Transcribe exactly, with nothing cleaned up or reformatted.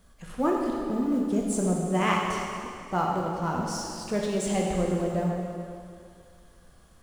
If one could only get some of that, thought Little Klaus, stretching his head toward the window.